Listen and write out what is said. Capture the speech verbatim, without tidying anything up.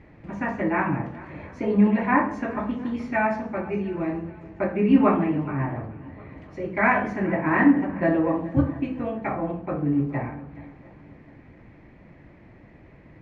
Masasalamat sa inyong lahat sa pakikisa sa pagdiriwang, pagdiriwang ngayong araw. Sa ika-isandaan at dalawamput pitong taong paggunita.